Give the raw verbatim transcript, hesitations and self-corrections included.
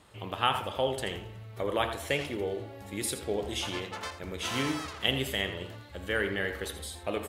On behalf of the whole team, I would like to thank you all for your support this year and wish you and your family a very Merry Christmas. I look